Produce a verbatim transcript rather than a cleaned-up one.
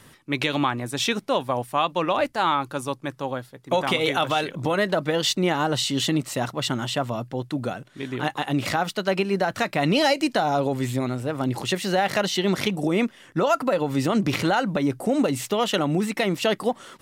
מגרמניה, זה שיר טוב, וההופעה בו לא הייתה כזאת מטורפת. אוקיי, אבל בוא נדבר שנייה על השיר שניצח בשנה שעברה בפורטוגל. בדיוק. אני חייב שאתה תגיד לי דעתך, כי אני ראיתי את האירוויזיון הזה, ואני חושב שזה היה אחד השירים הכי גרועים, לא רק באירוויזיון, בכלל ביקום, בהיסטוריה של המוזיקה, אם אפשר לקרוא,